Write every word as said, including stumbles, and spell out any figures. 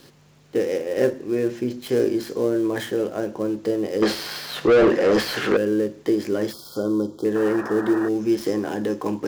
the app will feature its own martial art content as well as related licensed material including movies and other components.